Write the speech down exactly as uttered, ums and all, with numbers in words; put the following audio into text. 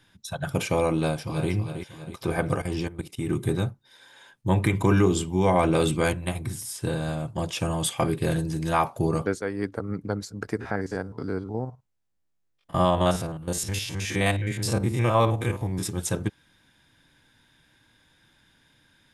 مثلا آخر شهر ولا شهرين كنت بحب أروح الجيم كتير وكده. ممكن كل أسبوع ولا أسبوعين نحجز آه، ماتش أنا وأصحابي كده، ننزل نلعب ده كورة. زي ده ده مثبتين حاجة يعني كل أسبوع. اه مثلا، بس مش مش يعني مش مثبتين أوي، ممكن نكون بس بنثبت.